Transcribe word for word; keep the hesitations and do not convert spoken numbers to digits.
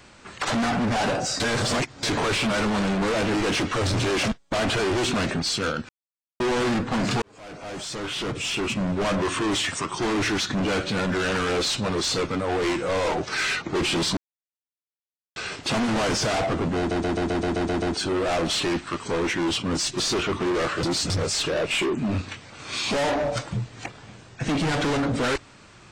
not Nevada. That's a question I don't want to know. I didn't get your presentation. I'll tell you, here's my concern. four point four five five subsection one refers to foreclosures conducted under N R S one oh seven oh eight oh, which is, tell me why it's applicable to out-of-state foreclosures when it specifically references that statute. Well, I think you have to look very